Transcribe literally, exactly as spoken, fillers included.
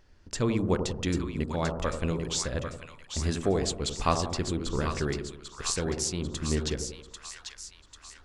"Tell you what to do," Nikolai Parfenovich said, and his voice was positively peremptory, or so it seemed to Mitya.